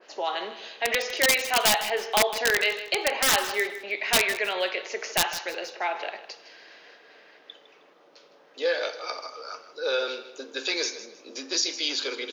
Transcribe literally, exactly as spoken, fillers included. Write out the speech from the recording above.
one. I'm just curious how that has altered, if, if it has, your, your, how you're going to look at success for this project. Yeah, uh, um, the, the thing is, this E P is going to be